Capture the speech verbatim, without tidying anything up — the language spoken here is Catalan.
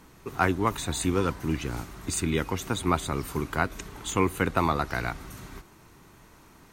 Aigua excessiva de pluja, i si li acostes massa el forcat, sol fer-te mala cara.